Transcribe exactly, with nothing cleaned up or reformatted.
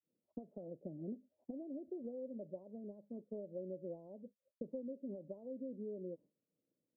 of Hurricane, and then hit the road in the Broadway National Tour of Les Miserables before making her Broadway debut in the